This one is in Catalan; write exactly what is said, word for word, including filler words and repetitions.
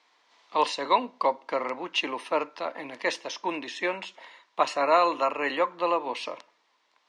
El segon cop que rebutgi l'oferta en aquestes condicions passarà al darrer lloc de la bossa.